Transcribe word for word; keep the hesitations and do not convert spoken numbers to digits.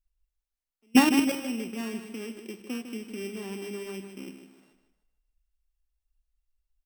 A man living in a brown suit is talking to a man in a white suit.